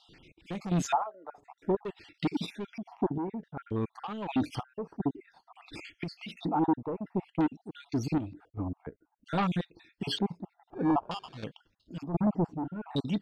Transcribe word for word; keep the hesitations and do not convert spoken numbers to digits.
Ich will Ihnen sagen, dass die Quelle, die ich für mich gewählt habe, wahr und verlässlich ist und bis nicht in eine Denkrichtung oder Gesinnung führen will. Wahrheit ist schließlich immer Wahrheit. Also manches Mal ergibt